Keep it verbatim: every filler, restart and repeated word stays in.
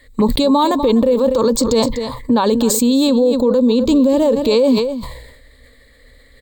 முக்கியமான பென் டிரைவை தொலைச்சிட்டேன். நாளைக்கு சிஇஓ கூட மீட்டிங் வேற இருக்கே.